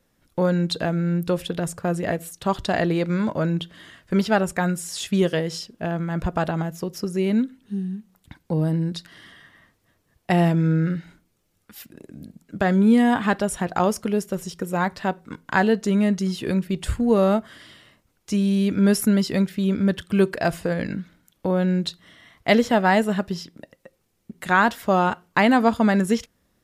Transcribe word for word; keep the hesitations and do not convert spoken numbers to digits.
und ähm, durfte das quasi als Tochter erleben. Und für mich war das ganz schwierig, äh, meinen Papa damals so zu sehen. Mhm. Und ähm, f- bei mir hat das halt ausgelöst, dass ich gesagt habe, alle Dinge, die ich irgendwie tue, die müssen mich irgendwie mit Glück erfüllen. Und ehrlicherweise habe ich gerade vor einer Woche meine Sicht